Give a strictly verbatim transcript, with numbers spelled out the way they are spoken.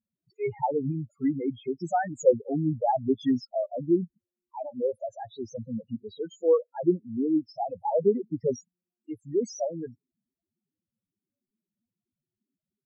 a Halloween pre-made shirt design that says only bad witches are ugly. I don't know if that's actually something that people search for. I didn't really try to validate it because if you're selling a